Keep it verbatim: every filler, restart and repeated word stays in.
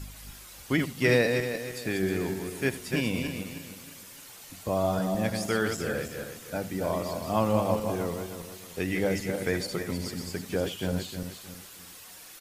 We get to fifteen by next Thursday. That'd be awesome. I don't know how to do it. You guys can Facebook me some suggestions.